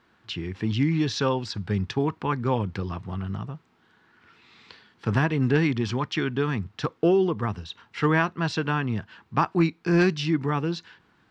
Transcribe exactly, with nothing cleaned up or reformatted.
you, for you yourselves have been taught by God to love one another. For that indeed is what you are doing to all the brothers throughout Macedonia. But we urge you, brothers,